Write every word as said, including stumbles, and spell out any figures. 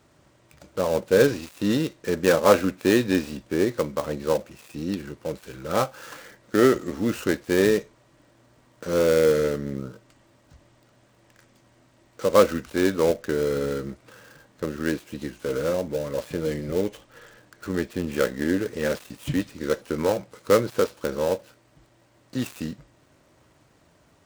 parenthèse ici, et bien rajouter des I P, comme par exemple ici, je vais prendre celle-là, que vous souhaitez euh, rajouter, donc, euh, comme je vous l'ai expliqué tout à l'heure. Bon, alors s'il y en a une autre, vous mettez une virgule, et ainsi de suite, exactement comme ça se présente ici.